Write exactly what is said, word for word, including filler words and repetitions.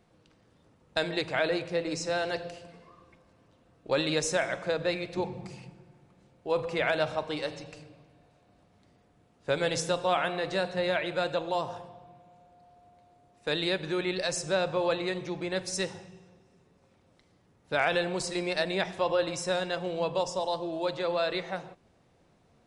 أملك عليك لسانك وليسعك بيتك وابكي على خطيئتك. فمن استطاع النجاة يا عباد الله فليبذل الأسباب ولينجو بنفسه. فعلى المسلم أن يحفظ لسانه وبصره وجوارحه